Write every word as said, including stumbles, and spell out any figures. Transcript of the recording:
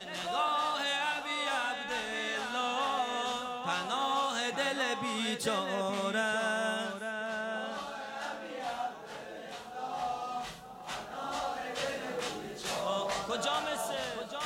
نگاه ابی عبدالله پناه دل بیچاره کجا مثل